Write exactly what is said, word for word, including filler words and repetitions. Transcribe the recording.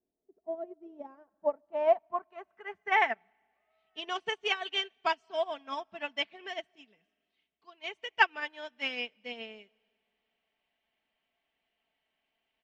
hoy día, ¿por qué? Porque es crecer. Y no sé si alguien pasó o no, pero déjenme decirles, con este tamaño de, de